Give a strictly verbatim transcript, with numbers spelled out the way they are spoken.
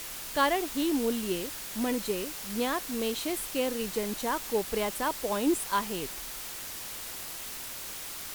कारण ही मूल्ये म्हणजे ज्ञात मेशेस स्केर रिजनच्या कोपऱ्याचा पॉईंट्स आहेत.